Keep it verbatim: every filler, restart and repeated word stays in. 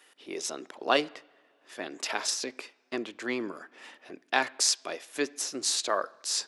He is unpolite, fantastic, and a dreamer, an X by fits and starts.